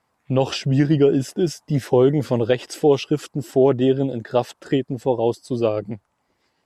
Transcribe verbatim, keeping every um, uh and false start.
Noch schwieriger ist es, die Folgen von Rechtsvorschriften vor deren Inkrafttreten vorauszusagen.